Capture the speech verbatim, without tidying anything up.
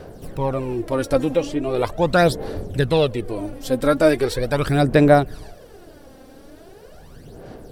por, por estatutos, sino de las cuotas de todo tipo. Se trata de que el secretario general tenga